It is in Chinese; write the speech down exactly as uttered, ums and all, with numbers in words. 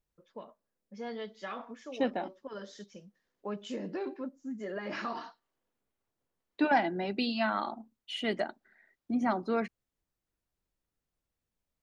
错。我现在觉得只要不是我做是的，错的事情，我绝对不自己内耗。对，没必要。是的，你想做